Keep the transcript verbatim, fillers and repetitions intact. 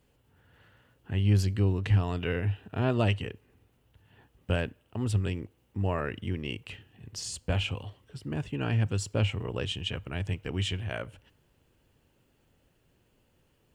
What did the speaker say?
I use a Google Calendar. I like it. But I want something more unique and special. Because Matthew and I have a special relationship, and I think that we should have